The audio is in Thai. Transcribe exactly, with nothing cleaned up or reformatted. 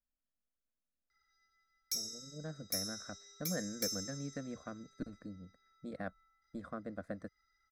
โอ้น่าสนใจมากครับแล้วเหมือนแบบเหมือนเรื่องนี้จะมีความกึ่งๆมีแอบมีความเป็นแบบแฟนตา